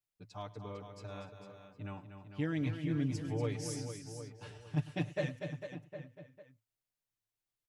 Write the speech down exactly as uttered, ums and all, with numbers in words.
that talked about, uh, you know, hearing a human's voice.